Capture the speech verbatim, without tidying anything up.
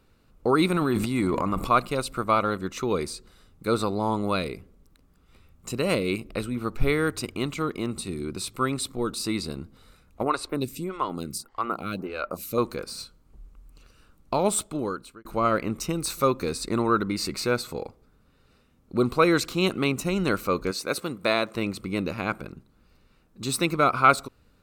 or even a review on the podcast provider of your choice goes a long way. Today, as we prepare to enter into the spring sports season, I want to spend a few moments on the idea of focus. All sports require intense focus in order to be successful. When players can't maintain their focus, that's when bad things begin to happen. Just think about high school.